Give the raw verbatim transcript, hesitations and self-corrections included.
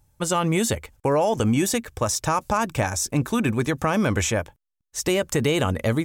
Amazon Music for all the music plus top podcasts included with your Prime membership. Stay up to date on everything